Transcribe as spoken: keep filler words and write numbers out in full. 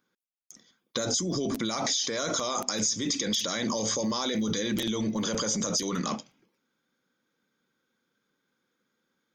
Dazu hob Black stärker als Wittgenstein auf formale Modellbildung und Repräsentationen ab.